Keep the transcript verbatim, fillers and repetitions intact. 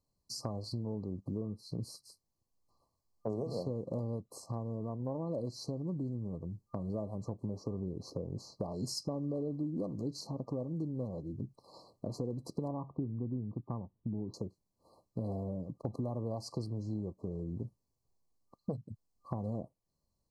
Sağsın ne oldu biliyor musun? Öyle mi? Şey, evet hani ben normalde eşlerini bilmiyordum. Hani zaten çok meşhur bir şeymiş. Ya ismen böyle duyuyorum da hiç şarkılarını dinlemediydim. Ya şöyle bir tipine baktım dedim ki tamam bu şey e, popüler beyaz kız müziği yapıyor dedim. Hani